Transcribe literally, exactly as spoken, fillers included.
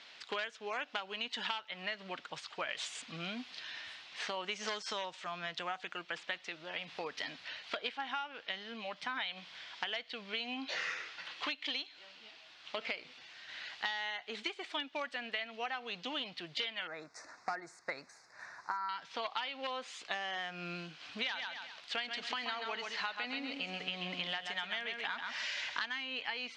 squares work, but we need to have a network of squares. Mm-hmm. So this is also, from a geographical perspective, very important. So if I have a little more time, I'd like to bring quickly. Okay. Uh, if this is so important, then what are we doing to generate public space? Uh, so I was um, yeah, yeah, trying, trying to find, to find out what is happening, happening in, in, in Latin, Latin America, America. and I, I